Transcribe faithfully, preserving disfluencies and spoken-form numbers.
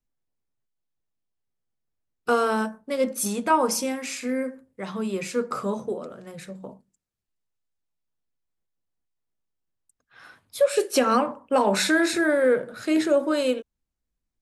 呃，那个极道鲜师，然后也是可火了那时候。就是讲老师是黑社会